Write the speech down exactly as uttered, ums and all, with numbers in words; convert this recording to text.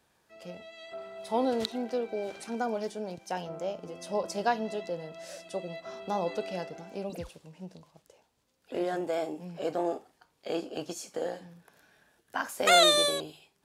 이렇게 저는 힘들고 상담을 해주는 입장인데 이제 저 제가 힘들 때는 조금 난 어떻게 해야 되나 이런 게 조금 힘든 것 같아요. 일 년 된 음. 애동 애, 애기씨들 음. 빡세요 이 길이.